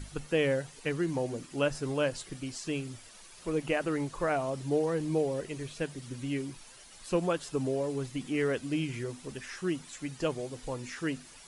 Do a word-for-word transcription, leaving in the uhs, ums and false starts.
But there, every moment, less and less could be seen, for the gathering crowd more and more intercepted the view. So much the more was the ear at leisure, for the shrieks redoubled upon shriek,